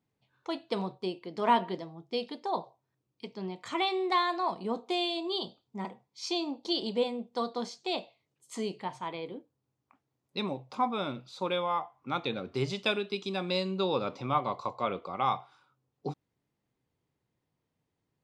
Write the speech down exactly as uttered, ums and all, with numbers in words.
ポイって持っていく、ドラッグで持っていくと、えっとね、カレンダーの予定になる。新規イベントとして追加される。でも多分それは、なんていうんだろう、デジタル的な面倒な手間がかかるから、